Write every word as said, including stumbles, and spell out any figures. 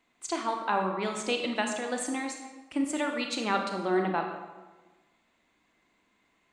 To help our real estate investor listeners, consider reaching out to learn about